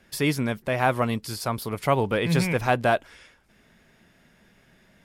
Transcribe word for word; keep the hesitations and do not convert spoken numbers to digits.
season they've, they have run into some sort of trouble, but it's mm-hmm. just they've had that